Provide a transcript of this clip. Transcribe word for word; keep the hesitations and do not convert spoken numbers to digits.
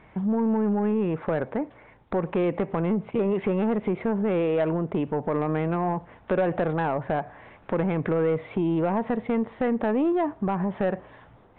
Es muy, muy, muy fuerte, porque te ponen cien, cien ejercicios de algún tipo, por lo menos, pero alternados. O sea, por ejemplo, de si vas a hacer cien sentadillas, vas a hacer